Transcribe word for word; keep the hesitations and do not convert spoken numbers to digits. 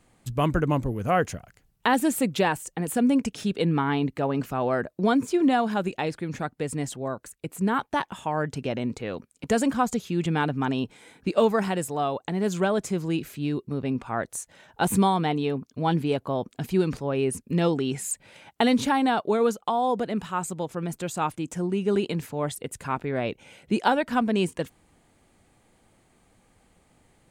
bumper to bumper with our truck. As this suggests, and it's something to keep in mind going forward, once you know how the ice cream truck business works, it's not that hard to get into. It doesn't cost a huge amount of money, the overhead is low, and it has relatively few moving parts. A small menu, one vehicle, a few employees, no lease. And in China, where it was all but impossible for Mister Softee to legally enforce its copyright, the other companies that